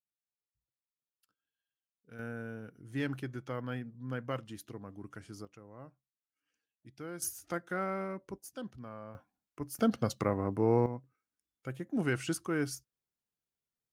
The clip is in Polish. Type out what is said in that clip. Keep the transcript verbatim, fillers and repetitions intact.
Wiem, kiedy ta naj, najbardziej stroma górka się zaczęła i to jest taka podstępna, podstępna sprawa, bo tak jak mówię, wszystko jest